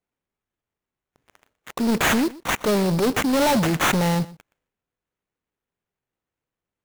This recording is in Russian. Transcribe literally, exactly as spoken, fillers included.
Включи что-нибудь мелодичное.